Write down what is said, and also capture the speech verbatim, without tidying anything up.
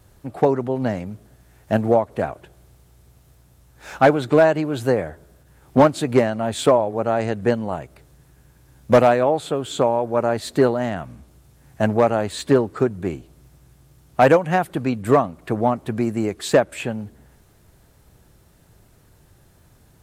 unquotable name, and walked out. I was glad he was there. Once again, I saw what I had been like. But I also saw what I still am and what I still could be. I don't have to be drunk to want to be the exception